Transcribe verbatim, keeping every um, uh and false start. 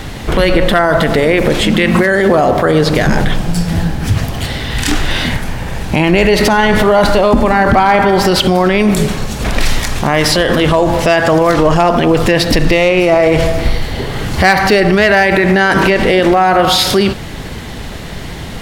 play guitar today, but she did very well, praise God. And it is time for us to open our Bibles this morning. I certainly hope that the Lord will help me with this today. I have to admit I did not get a lot of sleep